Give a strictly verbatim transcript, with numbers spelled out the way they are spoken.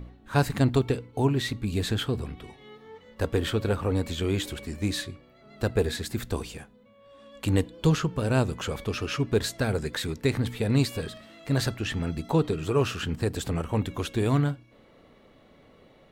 Χάθηκαν τότε όλες οι πηγές εσόδων του. Τα περισσότερα χρόνια της ζωής του στη Δύση τα πέρασε στη φτώχεια. Και είναι τόσο παράδοξο αυτός ο σούπερ στάρ δεξιοτέχνης πιανίστας και ένας από τους σημαντικότερους Ρώσους συνθέτες των αρχών του εικοστού αιώνα